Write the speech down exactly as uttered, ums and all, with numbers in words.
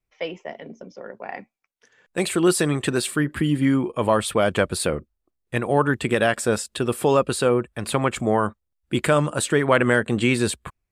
face it in some sort of way. Thanks for listening to this free preview of our Swag episode. In order to get access to the full episode and so much more, become a Straight White American Jesus